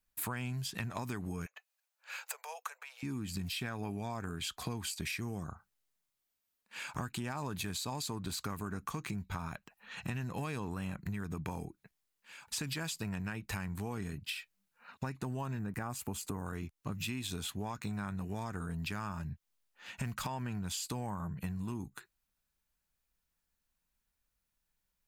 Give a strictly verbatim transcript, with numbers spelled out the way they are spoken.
frames, and other wood. The boat could be used in shallow waters close to shore. Archaeologists also discovered a cooking pot and an oil lamp near the boat, suggesting a nighttime voyage, like the one in the Gospel story of Jesus walking on the water in John and calming the storm in Luke.